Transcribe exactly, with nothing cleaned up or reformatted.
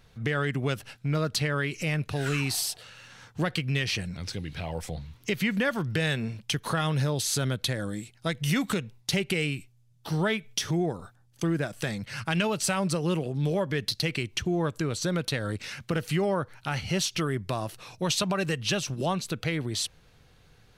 buried with military and police recognition. That's going to be powerful. If you've never been to Crown Hill Cemetery, like, you could take a great tour through that thing. I know it sounds a little morbid to take a tour through a cemetery, but if you're a history buff or somebody that just wants to pay respect,